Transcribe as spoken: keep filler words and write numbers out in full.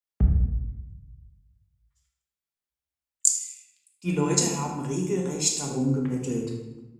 Die Leute haben regelrecht darum gebettelt.